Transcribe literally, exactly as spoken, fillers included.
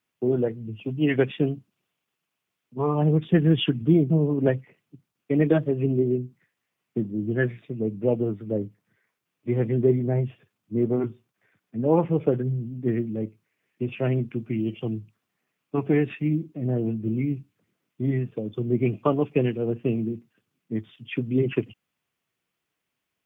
So like there should be reduction. Well, I would say there should be, you know, like Canada has been living with the United States like brothers, like they have been very nice neighbors, and all of a sudden they like he's trying to create some conspiracy, and I will believe he is also making fun of Canada by saying that it should be a fifty.